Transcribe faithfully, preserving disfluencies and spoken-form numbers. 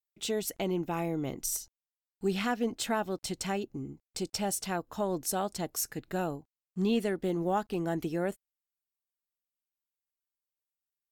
temperatures and environments. We haven't traveled to Titan to test how cold Zaltex could go, neither been walking on the Earth